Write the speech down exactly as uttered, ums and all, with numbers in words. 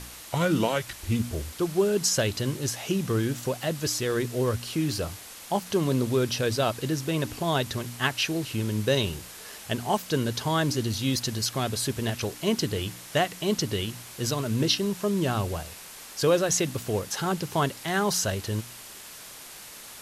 I like people. The word Satan is Hebrew for adversary or accuser. Often when the word shows up, it has been applied to an actual human being. And often the times it is used to describe a supernatural entity, that entity is on a mission from Yahweh. So as I said before, it's hard to find our Satan